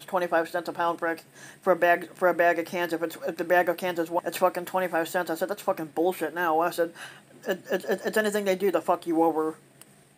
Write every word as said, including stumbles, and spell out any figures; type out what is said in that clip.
twenty-five cents a pound for a, for a bag for a bag of cans. If it's if the bag of cans is one, it's fucking twenty-five cents. I said that's fucking bullshit. Now I said it, it, it, it's anything they do to fuck you over.